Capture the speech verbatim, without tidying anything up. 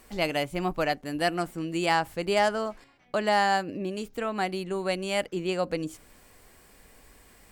Le agradecemos por atendernos un día feriado. Hola, ministro Marilú Benier y Diego Penizo.